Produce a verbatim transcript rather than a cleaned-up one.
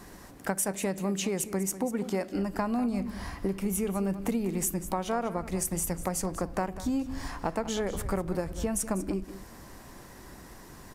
Как сообщают в эм че эс по республике, накануне ликвидированы три лесных пожара в окрестностях поселка Тарки, а также в Карабудакенском и